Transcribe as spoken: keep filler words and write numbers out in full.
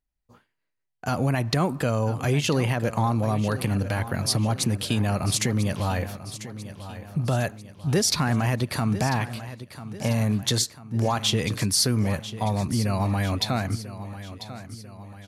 Uh, when I don't go, I usually have it on while I'm working in the background. So I'm watching the keynote, I'm streaming it live. But this time I had to come back and just watch it and consume it all on, you know, on my own time.